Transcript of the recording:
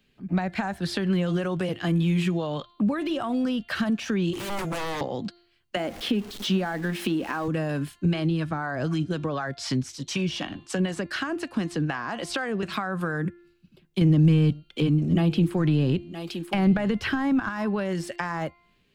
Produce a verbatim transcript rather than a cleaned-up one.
My path was certainly a little bit unusual. We're the only country in the world that kicked geography out of many of our elite liberal arts institutions. And as a consequence of that, it started with Harvard in the mid, in nineteen forty-eight. nineteen forty-eight. And by the time I was at